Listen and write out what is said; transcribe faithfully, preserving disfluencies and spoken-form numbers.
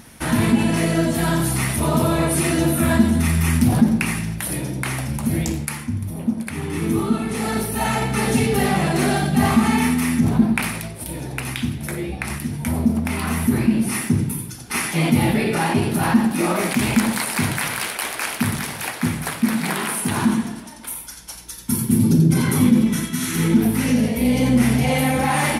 And everybody clap your hands. Now stop. I feel it in the air right